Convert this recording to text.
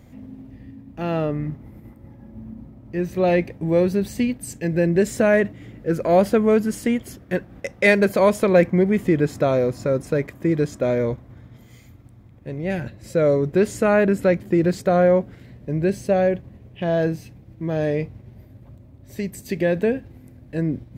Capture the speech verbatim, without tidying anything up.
um, is like rows of seats, and then this side is also rows of seats, and and it's also like movie theater style, so it's like theater style. And yeah, so this side is like theater style, and this side has my seats together, and